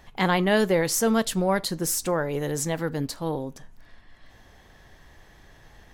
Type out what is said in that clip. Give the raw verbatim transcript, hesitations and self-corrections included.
And I know there is so much more to the story that has never been told.